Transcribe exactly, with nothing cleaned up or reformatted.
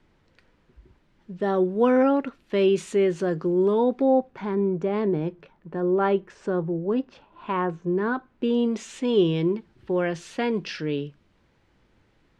The world faces a global pandemic, the likes of which has not been seen for a century.